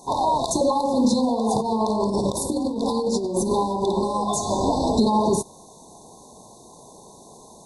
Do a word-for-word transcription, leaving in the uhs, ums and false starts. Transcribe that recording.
To life in general as well, speaking of ages, you know, I would not get off this